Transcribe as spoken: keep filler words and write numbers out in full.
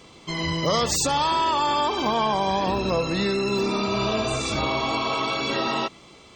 A song of you.